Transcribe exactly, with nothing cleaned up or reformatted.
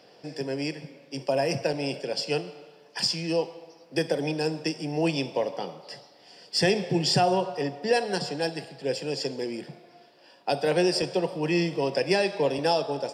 Memir, y para esta administración ha sido determinante y muy importante. Se ha impulsado el Plan Nacional de Escrituración del CENMEVIR a través del sector jurídico notarial, coordinado con otras